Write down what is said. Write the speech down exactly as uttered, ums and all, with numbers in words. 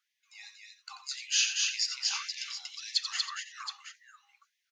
港进士。